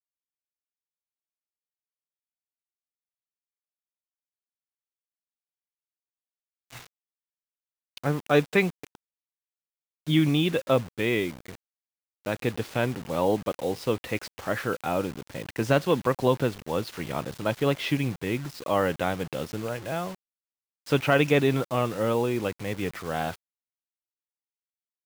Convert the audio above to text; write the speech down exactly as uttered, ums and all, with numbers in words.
I I think you need a big that could defend well, but also takes pressure out of the paint. Because that's what Brook Lopez was for Giannis. And I feel like shooting bigs are a dime a dozen right now. So try to get in on early, like maybe a draft.